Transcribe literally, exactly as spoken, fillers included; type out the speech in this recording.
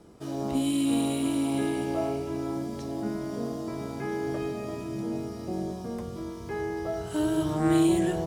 Parmi le